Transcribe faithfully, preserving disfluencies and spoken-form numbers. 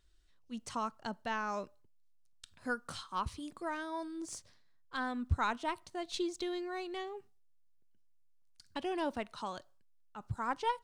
We talk about her coffee grounds um, project that she's doing right now. I don't know if I'd call it a project,